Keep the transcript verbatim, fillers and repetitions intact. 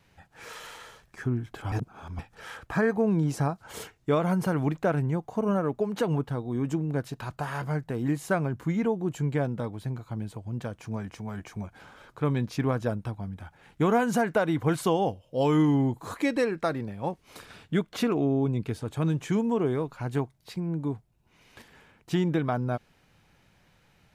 귤 드라마. 팔공이사 열한 살 우리 딸은요 코로나로 꼼짝 못하고 요즘같이 답답할 때 일상을 브이로그 중계한다고 생각하면서 혼자 중얼중얼중얼 그러면 지루하지 않다고 합니다. 열한 살 딸이 벌써 어유 크게 될 딸이네요. 육칠오오님께서 저는 줌으로요 가족 친구 지인들 만나